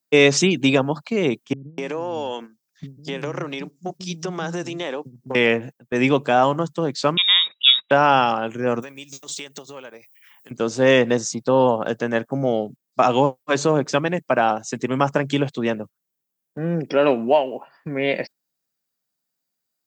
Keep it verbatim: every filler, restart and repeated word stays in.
Eh, sí, digamos que quiero quiero reunir un poquito más de dinero. Eh, te digo, cada uno de estos exámenes está alrededor de mil doscientos dólares. Entonces necesito eh, tener como pago esos exámenes para sentirme más tranquilo estudiando. Mm, claro, wow. Me,